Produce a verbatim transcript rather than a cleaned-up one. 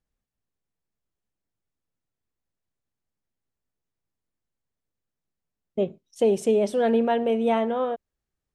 Sí, sí, sí, es un animal mediano.